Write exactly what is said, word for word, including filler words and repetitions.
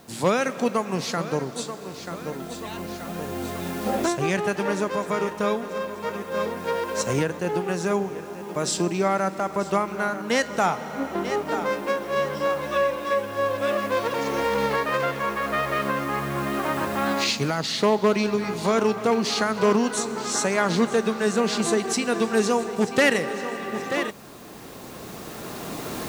Văr cu domnul Șandoruț. Să ierte Dumnezeu pe vărul tău, să ierte Dumnezeu pe surioara ta, pe doamna Neta. Și la șogorii lui vărul tău Șandoruț să-i ajute Dumnezeu și să-i țină Dumnezeu în putere.